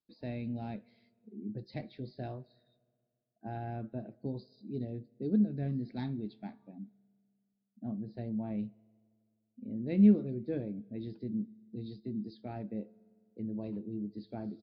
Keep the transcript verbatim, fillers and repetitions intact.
saying like protect yourself. Uh, but of course, you know, they wouldn't have known this language back then, not in the same way. You know, they knew what they were doing. They just didn't. They just didn't describe it in the way that we would describe it